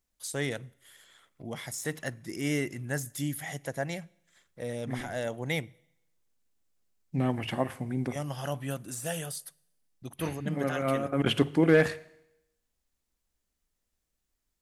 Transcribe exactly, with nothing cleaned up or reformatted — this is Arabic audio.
شخصيا. وحسيت قد ايه الناس دي في حتة تانية. آه، مح... مم. آه، غنيم. لا مش عارفه مين ده. يا نهار ابيض، ازاي يا اسطى؟ دكتور غنيم بتاع الكلى. انا مش دكتور يا اخي.